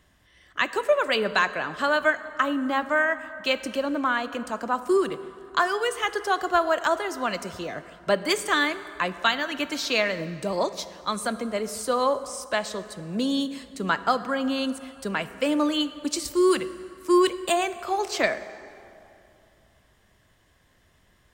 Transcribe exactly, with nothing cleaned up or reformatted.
I come from a radio background. However, I never get to get on the mic and talk about food. I always had to talk about what others wanted to hear. But this time, I finally get to share and indulge on something that is so special to me, to my upbringings, to my family, which is food. Food and culture.